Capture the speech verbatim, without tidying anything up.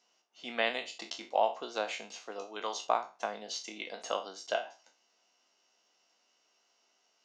He managed to keep all possessions for the Wittelsbach dynasty until his death.